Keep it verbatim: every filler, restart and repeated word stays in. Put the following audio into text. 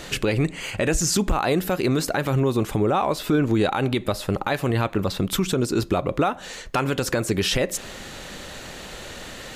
sprechen. Das ist super einfach. Ihr müsst einfach nur so ein Formular ausfüllen, wo ihr angebt, was für ein iPhone ihr habt und was für ein Zustand es ist, bla bla bla. Dann wird das Ganze geschätzt.